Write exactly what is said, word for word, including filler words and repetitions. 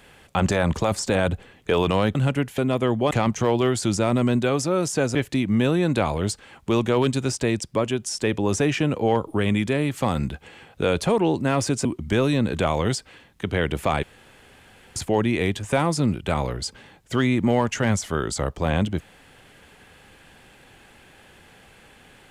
I'm Dan Klefstad, Illinois. one hundred another one. Comptroller Susana Mendoza says fifty million dollars will go into the state's budget stabilization or rainy day fund. The total now sits at two billion dollars compared to five. forty-eight thousand dollars. Three more transfers are planned.